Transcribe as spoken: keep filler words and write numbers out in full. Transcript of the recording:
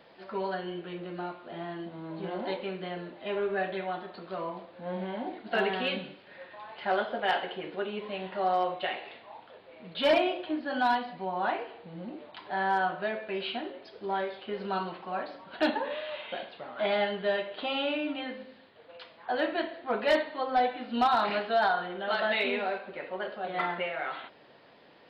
School and bring them up and mm-hmm. you know, taking them everywhere they wanted to go. Mm-hmm. So um, the kids, tell us about the kids. What do you think of Jake? Jake is a nice boy, mm-hmm. uh, very patient, like his mom, of course. That's right. And uh, Kane is a little bit forgetful, like his mom as well. You know, like me, you're forgetful. That's why yeah. I'm Sarah.